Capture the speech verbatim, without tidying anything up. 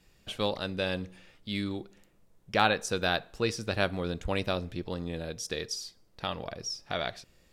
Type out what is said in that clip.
Nashville, and then you got it so that places that have more than twenty thousand people in the United States, town-wise, have access.